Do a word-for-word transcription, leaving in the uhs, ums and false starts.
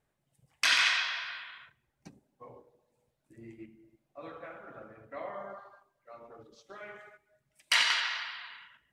Oh, the other counters, I mean, guard, John throws a strike.